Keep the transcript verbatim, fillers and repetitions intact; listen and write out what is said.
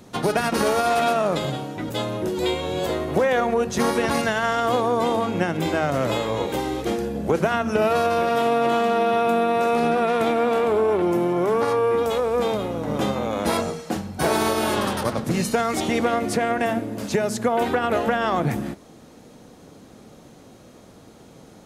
Without love, where would you be now? No, no. Without love, well, the pistons keep on turning, just go round and round.